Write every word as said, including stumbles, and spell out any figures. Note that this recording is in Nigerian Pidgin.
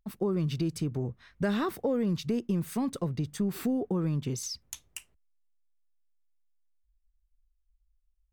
half orange dey table. The half orange dey in front of the two full oranges.